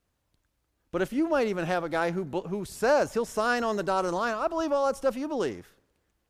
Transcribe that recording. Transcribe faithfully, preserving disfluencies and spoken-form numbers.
But if you might even have a guy who, who says he'll sign on the dotted line, I believe all that stuff you believe.